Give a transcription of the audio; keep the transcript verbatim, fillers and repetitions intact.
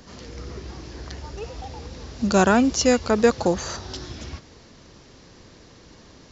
гарантия кобяков